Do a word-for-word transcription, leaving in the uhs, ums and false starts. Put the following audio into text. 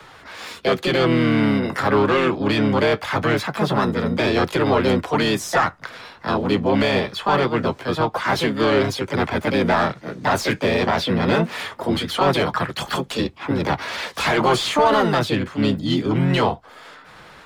엿기름 가루를 우린 물에 밥을 삭혀서 만드는데 엿기름 올린 볼이 싹 아, 우리 몸에 소화력을 높여서 과식을 했을 때나 배탈이 나, 났을 때 마시면은 공식 소화제 역할을 톡톡히 합니다. 달고 시원한 맛이 일품인 이 음료